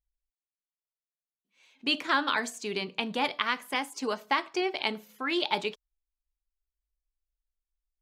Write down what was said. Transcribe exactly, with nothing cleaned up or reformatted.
Become our student and get access to effective and free education.